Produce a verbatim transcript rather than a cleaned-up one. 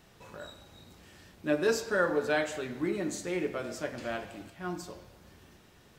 prayer. Now, this prayer was actually reinstated by the Second Vatican Council.